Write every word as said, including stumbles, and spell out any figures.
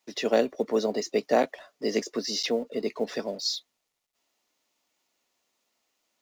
Culturel proposant des spectacles, des expositions et des conférences.